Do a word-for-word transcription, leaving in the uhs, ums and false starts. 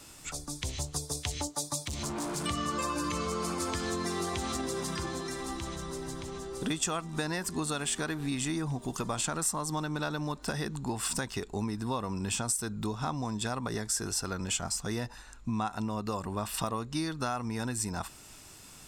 ریچارد بنت، گزارشگر ویژه حقوق بشر سازمان ملل متحد، گفته که امیدوارم نشست دوحه منجر به یک سلسله نشست‌های معنادار و فراگیر در میان ذی‌نفران